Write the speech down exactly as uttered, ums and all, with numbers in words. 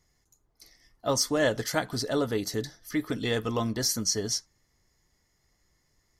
Elsewhere, the track was elevated, frequently over long distances.